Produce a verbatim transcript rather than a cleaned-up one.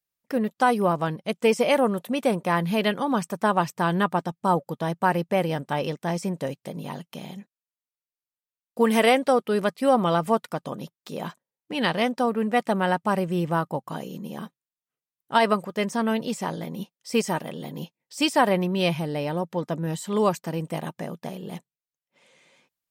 Näkynyt tajuavan, ettei se eronnut mitenkään heidän omasta tavastaan napata paukku tai pari perjantai-iltaisin töitten jälkeen. Kun he rentoutuivat juomalla vodkatonikkia, minä rentouduin vetämällä pari viivaa kokaiinia. Aivan kuten sanoin isälleni, sisarelleni, sisareni miehelle ja lopulta myös luostarin terapeuteille.